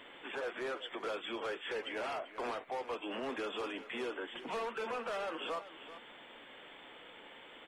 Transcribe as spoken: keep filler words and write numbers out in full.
Os eventos que o Brasil vai sediar, como a Copa do Mundo e as Olimpíadas, vão demandar os